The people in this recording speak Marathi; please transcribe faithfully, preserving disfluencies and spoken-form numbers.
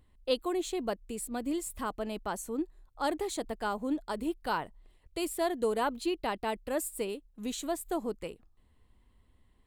एकोणीसशे बत्तीस मधील स्थापनेपासून अर्धशतकाहून अधिक काळ ते सर दोराबजी टाटा ट्रस्टचे विश्वस्त होते.